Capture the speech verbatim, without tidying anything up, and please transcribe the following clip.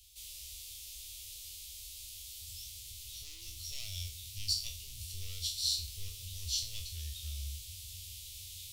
Cool and quiet, these upland forests support a more solitary crowd.